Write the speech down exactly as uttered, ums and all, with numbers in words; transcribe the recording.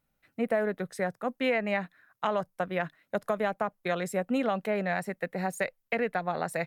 Niitä yrityksiä, jotka on pieniä, aloittavia, jotka on vielä tappiollisia, että niillä on keinoja sitten tehdä se eri tavalla se